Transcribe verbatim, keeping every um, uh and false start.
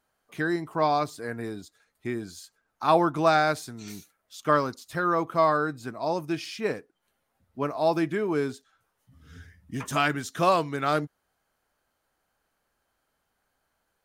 Karrion Kross and his his hourglass and Scarlet's tarot cards and all of this shit, when all they do is, your time has come and I'm